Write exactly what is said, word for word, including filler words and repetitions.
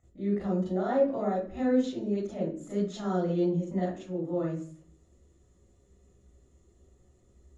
"You come tonight, or I perish in the attempt," said Charlie in his natural voice.